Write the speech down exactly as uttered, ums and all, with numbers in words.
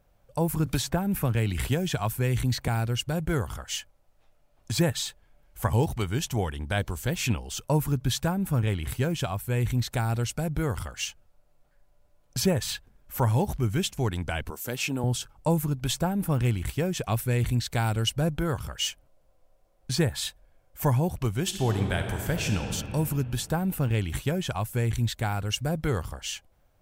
Over het bestaan van religieuze afwegingskaders bij burgers. zes. Verhoog bewustwording bij professionals over het bestaan van religieuze afwegingskaders bij burgers. zes. Verhoog bewustwording bij professionals over het bestaan van religieuze afwegingskaders bij burgers. zes. Verhoog bewustwording bij professionals over het bestaan van religieuze afwegingskaders bij burgers.